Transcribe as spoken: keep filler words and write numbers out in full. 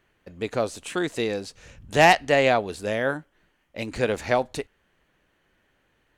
Because the truth is, that day I was there and could have helped